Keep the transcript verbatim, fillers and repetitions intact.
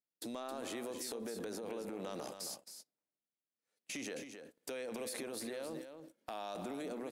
má život v sobě bez ohledu na nás. Čiže to je obrovský rozdíl. A druhý obrovský